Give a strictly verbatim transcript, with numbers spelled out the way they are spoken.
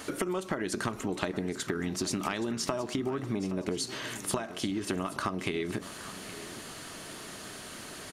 For the most part, it's a comfortable typing experience. It's an island-style keyboard, meaning that there's flat keys, they're not concave.